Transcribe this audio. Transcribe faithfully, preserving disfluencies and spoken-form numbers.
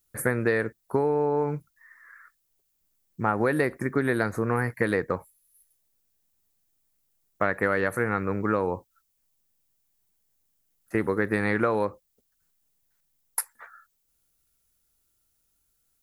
defender con mago eléctrico y le lanzo unos esqueletos para que vaya frenando un globo. Sí, porque tiene globo.